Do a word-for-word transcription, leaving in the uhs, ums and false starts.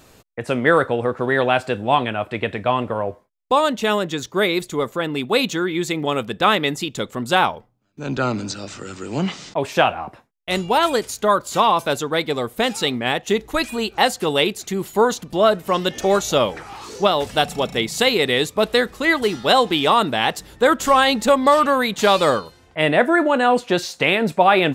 It's a miracle her career lasted long enough to get to Gone Girl. Bond challenges Graves to a friendly wager using one of the diamonds he took from Zhao. Then diamonds out for everyone. Oh, shut up. And while it starts off as a regular fencing match, it quickly escalates to first blood from the torso. Well, that's what they say it is, but they're clearly well beyond that. They're trying to murder each other. And everyone else just stands by and